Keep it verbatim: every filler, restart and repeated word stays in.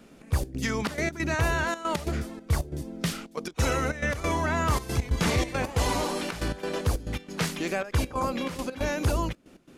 You may be down, but to turn it around, keep moving. You gotta keep on moving and don't